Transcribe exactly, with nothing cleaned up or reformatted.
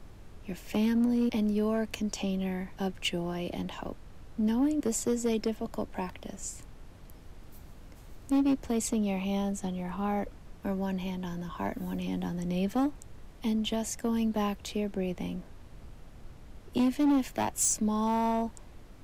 your family, and your container of joy and hope. Knowing this is a difficult practice, maybe placing your hands on your heart, or one hand on the heart and one hand on the navel, and just going back to your breathing. Even if that small